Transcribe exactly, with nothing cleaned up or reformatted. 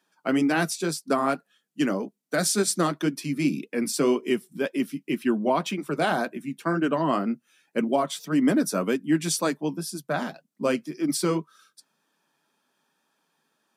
I mean, that's just not, you know, that's just not good T V. And so if the, if if you're watching for that, if you turned it on and watched three minutes of it, you're just like, well, this is bad. Like, and so